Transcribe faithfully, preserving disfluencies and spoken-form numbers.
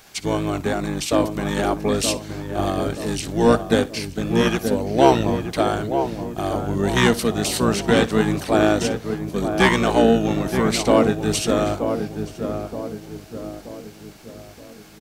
What's going on down here in South Minneapolis uh, is work that's been needed for a long, long time. Uh, we were here for this first graduating class for the Digging the Hole when we first started this uh,